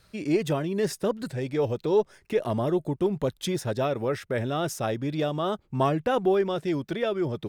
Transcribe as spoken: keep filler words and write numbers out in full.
એ જાણીને સ્તબ્ધ થઈ ગયો હતો કે અમારું કુટુંબ પચ્ચીસ હજાર વર્ષ પહેલાં સાઈબિરીયામાં માલ્ટા બોયમાંથી ઉતરી આવ્યું હતું.